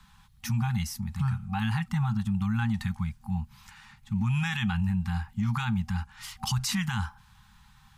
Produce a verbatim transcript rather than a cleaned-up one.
중간에 있습니다. 그러니까 음. 말할 때마다 좀 논란이 되고 있고 좀 못매를 맞는다, 유감이다, 거칠다